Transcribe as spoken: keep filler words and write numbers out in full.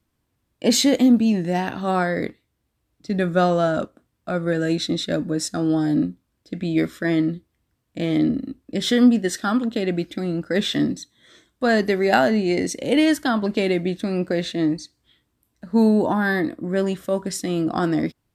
it shouldn't be that hard to develop a relationship with someone to be your friend. And it shouldn't be this complicated between Christians. But the reality is, it is complicated between Christians who aren't really focusing on their